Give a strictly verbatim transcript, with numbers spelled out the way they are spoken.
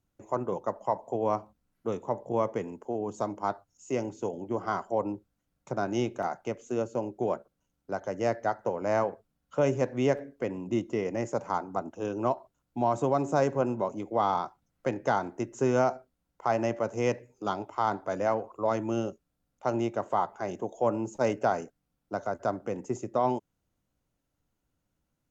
คอนโดกับครอบครัวโดยครอบครัวเป็นผู้สัมผัสเสี่ยงสูงอยู่ห้าคนขณะนี้ก็เก็บเสื้อส่งกวดแล้วก็แยกกักตัวแล้วเคยเฮ็ดเวียกเป็นดีเจในสถานบันเทิงเนาะหมอสุวรรณไซเพิ่นบอกอีกว่าเป็นการติดเชื้อภายในประเทศหลังผ่านไปแล้วร้อยมื้อทั้งนี้ก็ฝากให้ทุกคนใส่ใจและก็จำเป็นที่สิต้อง